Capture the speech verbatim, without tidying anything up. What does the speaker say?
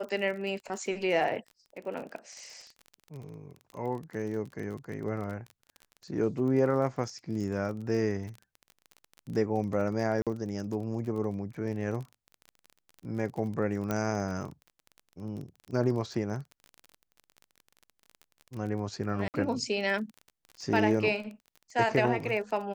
tener mis facilidades económicas. Mm, ok, ok, ok. Bueno, a ver. Si yo tuviera la facilidad de, de comprarme algo teniendo mucho, pero mucho dinero, me compraría una, un- una limusina. Una limusina Una nunca. limusina, Sí, ¿para yo no. qué? O Es sea, que te vas a no. creer famoso.